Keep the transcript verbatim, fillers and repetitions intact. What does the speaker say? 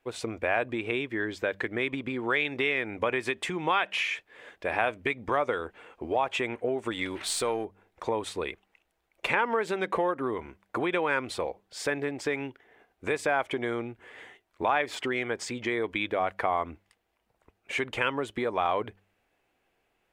with some bad behaviors that could maybe be reined in, but is it too much to have Big Brother watching over you so closely? Cameras in the courtroom. Guido Amsel, sentencing this afternoon, live stream at C J O B dot com. Should cameras be allowed